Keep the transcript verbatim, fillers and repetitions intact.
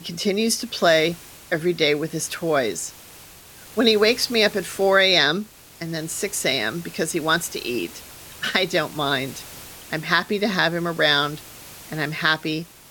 continues to play every day with his toys. When he wakes me up at four a.m. and then six a.m. because he wants to eat, I don't mind. I'm happy to have him around, and I'm happy